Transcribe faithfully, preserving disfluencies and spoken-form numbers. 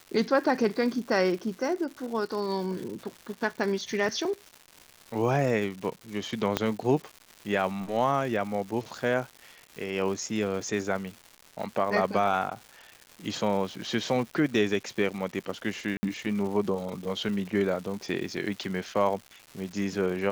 Et toi, tu as quelqu'un qui t'a- qui t'aide pour, euh, ton, pour, pour faire ta musculation? Ouais, bon, je suis dans un groupe. Il y a moi, il y a mon beau-frère et il y a aussi euh, ses amis. On part D'accord. là-bas. Ils sont, ce sont que des expérimentés parce que je, suis je suis nouveau dans, dans ce milieu-là. Donc, c'est c'est eux qui me forment. Ils me disent, euh, genre,